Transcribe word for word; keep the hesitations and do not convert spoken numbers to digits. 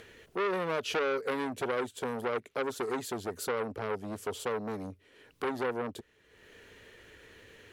Well, in a nutshell, and in today's terms, like, obviously Easter's an exciting part of the year for so many. Brings everyone to...